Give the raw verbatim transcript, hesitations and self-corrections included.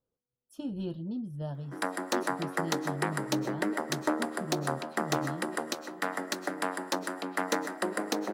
Ttidiren imezdaɣ-is iseggasen-agi ineggura deg ukru n tugdi.